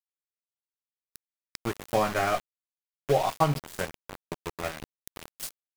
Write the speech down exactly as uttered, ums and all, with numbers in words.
we can find out what one hundred percent